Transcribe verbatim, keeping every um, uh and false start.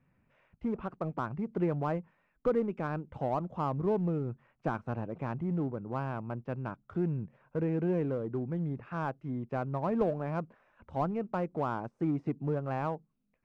ที่พรรคต่างๆที่เตรียมไว้ก็ได้มีการถอนความร่วมมือจากสถานการณ์ที่ดูเหมือนว่ามันจะหนักขึ้นเรื่อยๆเลยดูไม่มีท่าทีจะน้อยลงนะครับถอนเงินไปกว่าสี่สิบเมืองแล้ว